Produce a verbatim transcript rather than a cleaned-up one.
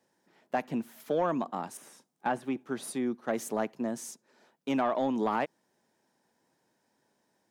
that can form us as we pursue Christ-likeness in our own lives.